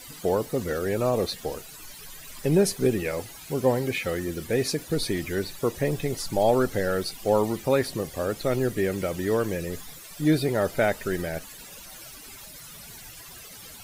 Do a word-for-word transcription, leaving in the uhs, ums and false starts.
for Bavarian Autosport. In this video, we're going to show you the basic procedures for painting small repairs or replacement parts on your B M W or Mini using our factory mat.